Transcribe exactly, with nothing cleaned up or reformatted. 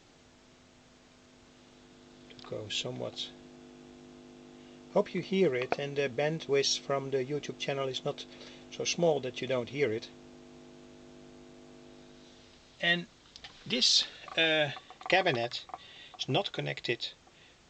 to go somewhat. Hope you hear it, and the bandwidth from the YouTube channel is not so small that you don't hear it. And this uh, cabinet is not connected